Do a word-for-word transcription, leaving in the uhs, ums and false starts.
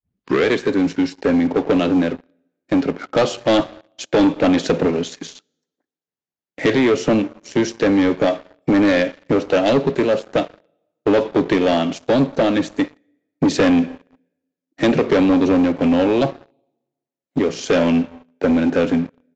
pyöristetyn systeemin kokonainen entropia kasvaa spontaanissa prosessissa. Eli jos on systeemi, joka menee jostain alkutilasta lopputilaan spontaanisti, niin sen entropian muutos on joko nolla, jos se on tämmöinen täysin